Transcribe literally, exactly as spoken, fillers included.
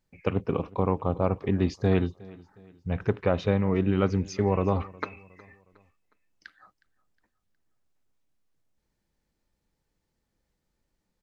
ترتب افكارك، هتعرف ايه اللي يستاهل انك تبكي عشانه وايه اللي لازم تسيبه ورا ظهرك.